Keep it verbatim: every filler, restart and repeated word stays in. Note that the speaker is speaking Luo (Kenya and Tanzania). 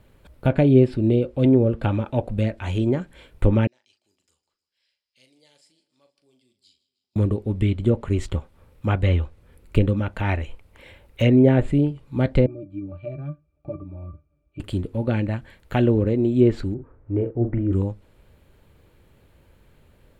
kaka Yesu ne onyuol kama ok ber ahinya to mana en nyasi mapuonjo ji mondo obed jokristo mabeyo kendo makare. En nyasi matemo jiwo hera kod mor e kind oganda kaluwore ni Yesu ne obiro